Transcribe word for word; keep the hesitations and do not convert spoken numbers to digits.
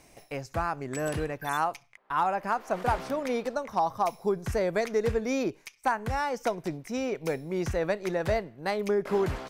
เอสรามิลเลอร์ด้วยนะครับเอาละครับสำหรับช่วงนี้ก็ต้องขอขอบคุณเซเว่น Delivery สั่งง่ายส่งถึงที่เหมือนมี เซเว่น อีเลฟเว่น ในมือคุณ